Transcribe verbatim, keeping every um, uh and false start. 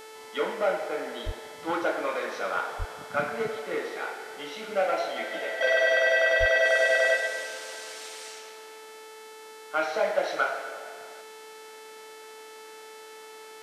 よんばんせんに到着の電車は各駅停車西船橋行きです。発車いたします。